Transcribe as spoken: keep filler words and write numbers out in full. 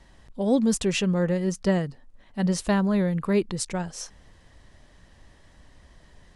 Old Mister Shimerda is dead, and his family are in great distress.